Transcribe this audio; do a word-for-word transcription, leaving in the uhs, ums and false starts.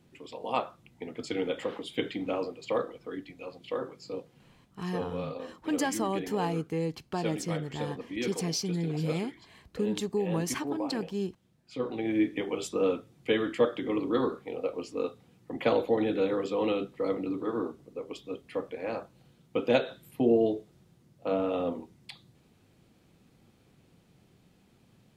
which was a lot, you know, considering that truck was fifteen thousand to start with or eighteen thousand to start with. So. 아유, 혼자서 두 아이들 뒷바라지 하느라 제 자신을 위해 돈 주고 뭘 사본 적이 Certainly it was the favorite truck to go to the river. You know, that was the from California to Arizona driving to the river. That was the truck to have. But that full um,